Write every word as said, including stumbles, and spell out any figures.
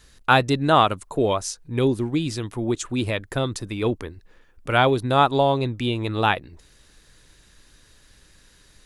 I did not, of course, know the reason for which we had come to the open, but I was not long in being enlightened.